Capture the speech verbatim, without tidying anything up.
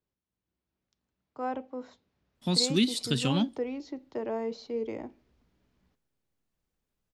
Карпов, France, oui, третий très сезон, sûrement. тридцать вторая серия.